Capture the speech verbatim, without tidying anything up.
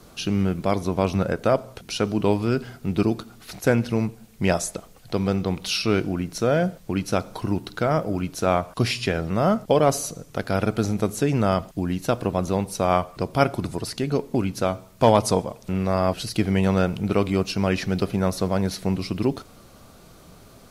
czym bardzo ważny etap przebudowy dróg w centrum miasta. To będą trzy ulice, ulica Krótka, ulica Kościelna oraz taka reprezentacyjna ulica prowadząca do Parku Dworskiego, ulica Pałacowa. Na wszystkie wymienione drogi otrzymaliśmy dofinansowanie z Funduszu Dróg.